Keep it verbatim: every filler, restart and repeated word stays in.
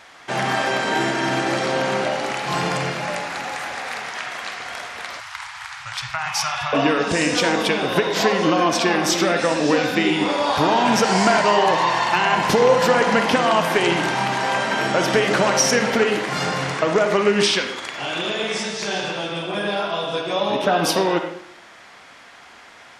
The European Championship victory last year in Stragon with the bronze medal, and Padraig McCarthy has been quite simply a revolution. And ladies and gentlemen, the winner of the gold. He comes forward.